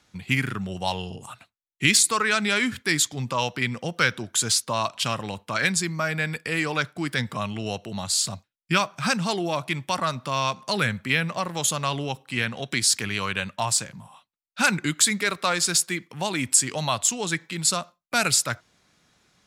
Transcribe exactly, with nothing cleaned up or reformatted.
hirmuvallan. Historian ja yhteiskuntaopin opetuksesta Charlotta ensimmäinen ei ole kuitenkaan luopumassa, ja hän haluaakin parantaa alempien arvosanaluokkien opiskelijoiden asemaa. Hän yksinkertaisesti valitsi omat suosikkinsa pärstä